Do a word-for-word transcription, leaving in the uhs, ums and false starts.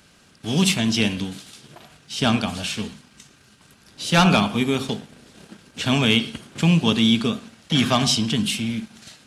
无权监督香港的事务。香港回归后，成为中国的一个地方行政区域，